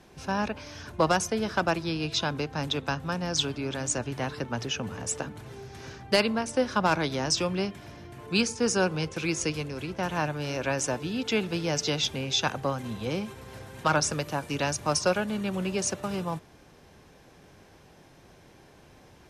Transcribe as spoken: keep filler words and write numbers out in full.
فر با بسته خبری یک شنبه پنج بهمن از رادیو رضوی در خدمت شما هستم. در این بسته خبرهایی از جمله بیست هزار متر ریسه نوری در حرم رضوی، جلوه‌ای از جشن شعبانیه، مراسم تقدیر از پاسداران نمونه سپاه امام